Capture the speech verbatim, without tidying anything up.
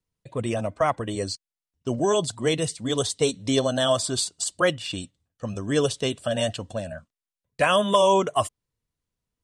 equity on a property is the world's greatest real estate deal analysis spreadsheet from the Real Estate Financial Planner. Download a